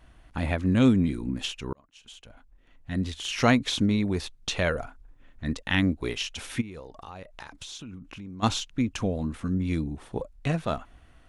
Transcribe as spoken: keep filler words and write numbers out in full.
I have known you, Mister Rochester, and it strikes me with terror and anguish to feel I absolutely must be torn from you for ever.